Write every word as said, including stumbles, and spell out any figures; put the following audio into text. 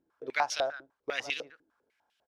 tu casa, va a decir,